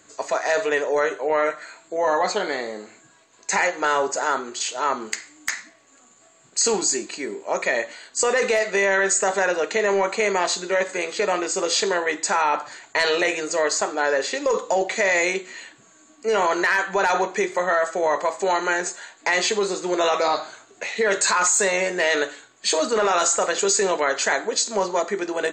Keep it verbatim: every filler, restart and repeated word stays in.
for Evelyn or or or what's her name? Tight Mouth um um Susie Q. Okay, so they get there and stuff like that. So Kenya Moore came out. She did her thing. She had on this little shimmery top and leggings or something like that. She looked okay. You know, not what I would pick for her for a performance. And she was just doing a lot of hair tossing, and she was doing a lot of stuff, and she was singing over a track, which is most what people do when they